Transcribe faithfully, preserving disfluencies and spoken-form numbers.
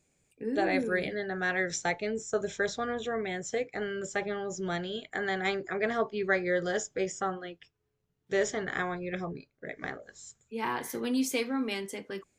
that I've Ooh. written in a matter of seconds. So the first one was romantic, and then the second one was money. And then I'm I'm gonna help you write your list based on like this, and I want you to help me write my list. Yeah, so when you say romantic, like